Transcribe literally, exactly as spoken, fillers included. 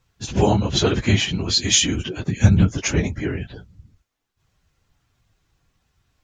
His form of certification was issued at the end of the training period.